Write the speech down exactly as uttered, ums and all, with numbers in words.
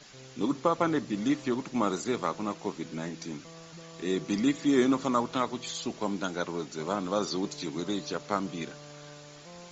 nokuti papa ne belief yokuti kuma reserve hakuna covid nineteen. E, belief iyo inofanira kutanga kuchisukwa mundangariro dzevanhu vazive kuti chirwere chapambira.